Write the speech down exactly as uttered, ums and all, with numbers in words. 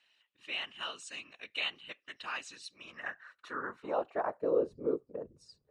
Van Helsing again hypnotizes Mina to reveal Dracula's movements.